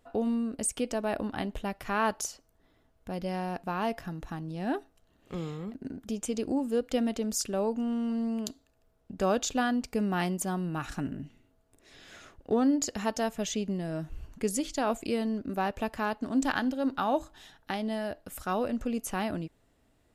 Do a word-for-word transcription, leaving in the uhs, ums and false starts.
um, es geht dabei um ein Plakat bei der Wahlkampagne. Mhm. Die C D U wirbt ja mit dem Slogan Deutschland gemeinsam machen und hat da verschiedene Gesichter auf ihren Wahlplakaten, unter anderem auch eine Frau in Polizeiuniform.